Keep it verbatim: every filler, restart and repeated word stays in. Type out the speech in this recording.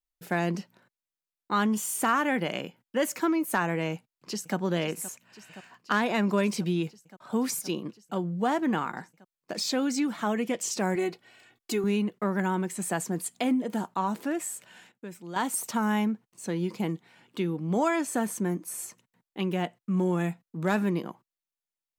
friend, on Saturday, this coming Saturday, just a couple days, I am going to be hosting a webinar that shows you how to get started doing ergonomics assessments in the office with less time so you can do more assessments and get more revenue.